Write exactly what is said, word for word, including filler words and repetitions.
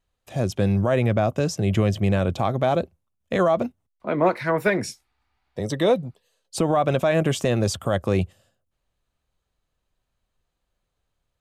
has been writing about this, and he joins me now to talk about it. Hey, Robin. Hi, Mark. How are things? Things are good. So, Robin, if I understand this correctly,